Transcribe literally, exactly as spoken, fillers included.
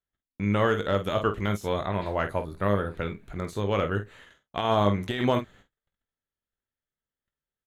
north of the Upper Peninsula. I don't know why I called it Northern Pen- Peninsula, whatever. Um, game one.